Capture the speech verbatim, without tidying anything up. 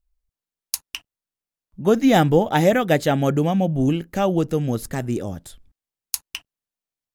Godhiambo aheroga chamo oduma mobul kawuotho mos kadhi ot.